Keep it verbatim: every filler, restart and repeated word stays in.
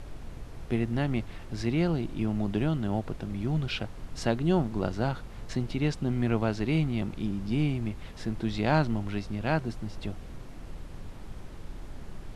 Перед нами зрелый и умудренный опытом юноша, с огнем в глазах, с интересным мировоззрением и идеями, с энтузиазмом, жизнерадостностью.